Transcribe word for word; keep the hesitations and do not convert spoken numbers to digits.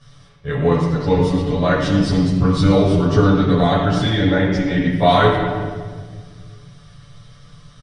It was the closest election since Brazil's return to democracy in nineteen eighty-five.